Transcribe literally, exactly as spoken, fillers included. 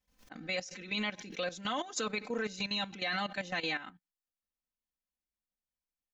bé escrivint articles nous o bé corregint i ampliant el que ja hi ha.